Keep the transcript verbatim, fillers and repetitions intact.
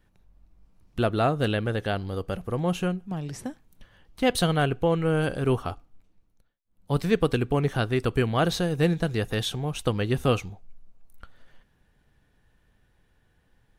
Μπλα μπλα, δεν λέμε, δεν κάνουμε εδώ πέρα promotion. Μάλιστα. Και έψαχνα λοιπόν ρούχα. Οτιδήποτε λοιπόν είχα δει το οποίο μου άρεσε δεν ήταν διαθέσιμο στο μέγεθός μου.